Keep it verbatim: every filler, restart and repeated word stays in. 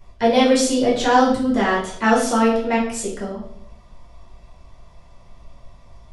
I never see a child do that outside Mexico.